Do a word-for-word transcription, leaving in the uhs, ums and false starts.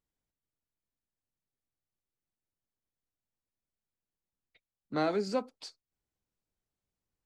ما بالظبط.